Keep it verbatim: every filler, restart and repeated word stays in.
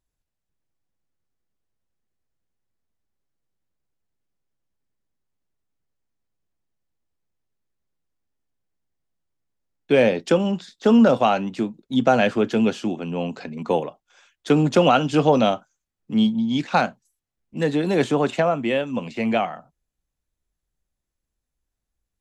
对，蒸蒸的话，你就一般来说蒸个十五分钟肯定够了。蒸蒸完了之后呢，你你一看，那就那个时候千万别猛掀盖儿。